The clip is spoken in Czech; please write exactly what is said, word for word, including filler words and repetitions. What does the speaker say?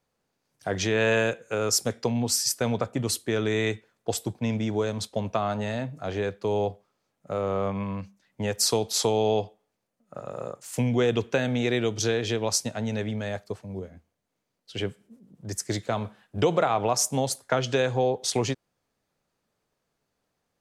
Takže jsme k tomu systému taky dospěli postupným vývojem spontánně a že je to um, něco, co uh, funguje do té míry dobře, že vlastně ani nevíme, jak to funguje. Což je, vždycky říkám, dobrá vlastnost každého složitého